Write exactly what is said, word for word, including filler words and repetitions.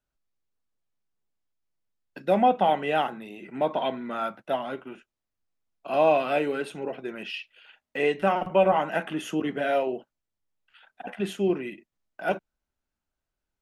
ده مطعم يعني مطعم بتاع اكل. اه ايوه، اسمه روح دمشق. إيه ده عباره عن اكل سوري بقى و... اكل سوري.